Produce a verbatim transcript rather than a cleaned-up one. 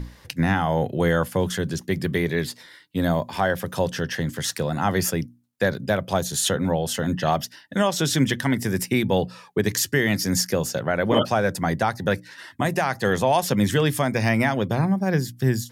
now where folks are this big debaters, you know, hire for culture, train for skill. And obviously that that applies to certain roles, certain jobs. And it also assumes you're coming to the table with experience and skill set, right? I wouldn't right. apply that to my doctor. But like, my doctor is awesome. He's really fun to hang out with, but I don't know about his his